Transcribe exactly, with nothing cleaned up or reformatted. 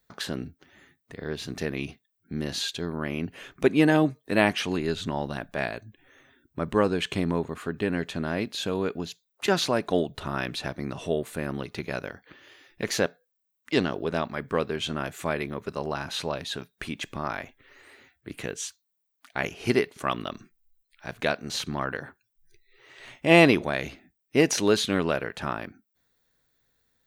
and there isn't any mist or rain. But, you know, it actually isn't all that bad. My brothers came over for dinner tonight, so it was just like old times having the whole family together. Except, you know, without my brothers and I fighting over the last slice of peach pie. Because I hid it from them. I've gotten smarter. Anyway, it's listener letter time.